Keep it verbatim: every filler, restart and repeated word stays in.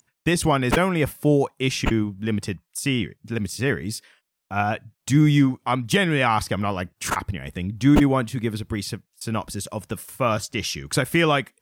this one is only a four-issue limited series. Limited series. Uh, do you? I'm genuinely asking. I'm not like trapping you or anything. Do you want to give us a brief synopsis of the first issue? Because I feel like